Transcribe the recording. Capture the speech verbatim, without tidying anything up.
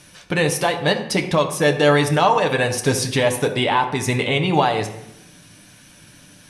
But in a statement, TikTok said there is no evidence to suggest that the app is in any way